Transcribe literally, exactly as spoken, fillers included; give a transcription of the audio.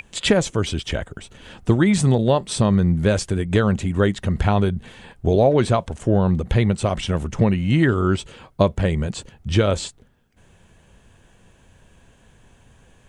It's chess versus checkers. The reason the lump sum invested at guaranteed rates compounded will always outperform the payments option over twenty years of payments just